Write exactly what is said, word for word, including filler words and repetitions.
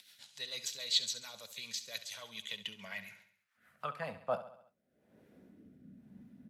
the legislations and other things that how you can do mining. Okay, but